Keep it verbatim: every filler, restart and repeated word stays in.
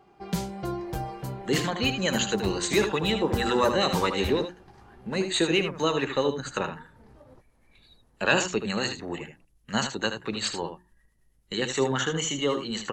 Да и смотреть не на что было. Сверху небо, внизу вода, а по воде лед. Мы все время плавали в холодных странах. Раз поднялась буря. Нас куда-то понесло. Я все у машины сидел и не справился.